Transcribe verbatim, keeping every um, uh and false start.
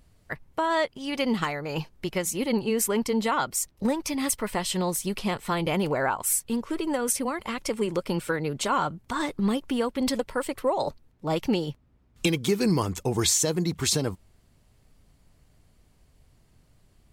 But you didn't hire me because you didn't use LinkedIn Jobs. LinkedIn has professionals you can't find anywhere else, including those who aren't actively looking for a new job, but might be open to the perfect role, like me. In a given month, over seventy percent of